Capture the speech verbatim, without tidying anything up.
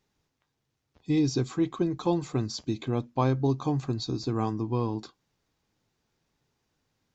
He is a frequent conference speaker at Bible conferences around the world.